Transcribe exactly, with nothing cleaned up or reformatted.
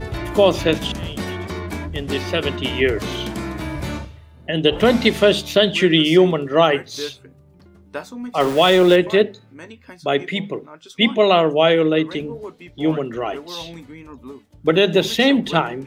Of course, has changed in the seventy years. And the twenty-first century human rights are violated by people. People are violating human rights. But at the same time,